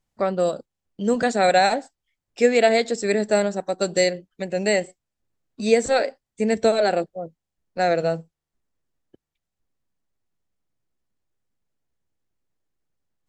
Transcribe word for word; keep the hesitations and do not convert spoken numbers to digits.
cuando nunca sabrás qué hubieras hecho si hubieras estado en los zapatos de él, ¿me entendés? Y eso tiene toda la razón, la verdad.